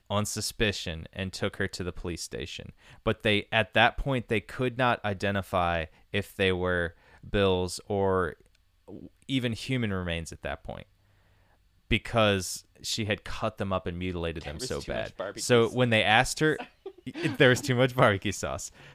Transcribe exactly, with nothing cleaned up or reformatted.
on suspicion and took her to the police station. But they, at that point, they could not identify if they were Bill's or even human remains at that point, because she had cut them up and mutilated them so bad. So when they asked her, there was too much barbecue sauce.